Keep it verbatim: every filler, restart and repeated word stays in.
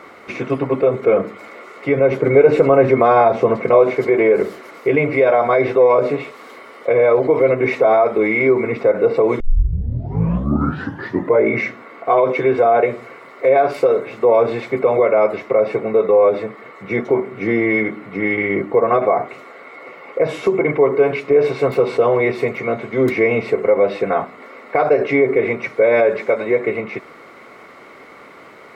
Instituto Butantan, que nas primeiras semanas de março ou no final de fevereiro ele enviará mais doses, é, o governo do estado e o Ministério da Saúde do país a utilizarem essas doses que estão guardadas para a segunda dose de, de, de Coronavac. É super importante ter essa sensação e esse sentimento de urgência para vacinar. Cada dia que a gente pede, cada dia que a gente